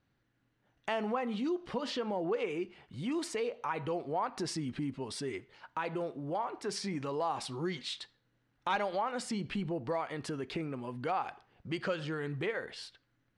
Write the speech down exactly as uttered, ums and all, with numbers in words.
And when you push him away, you say, I don't want to see people saved. I don't want to see the lost reached. I don't want to see people brought into the kingdom of God, because you're embarrassed.